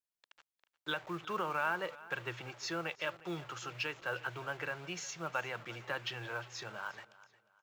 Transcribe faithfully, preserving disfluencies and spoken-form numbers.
La cultura orale, per definizione, è appunto soggetta ad una grandissima variabilità generazionale.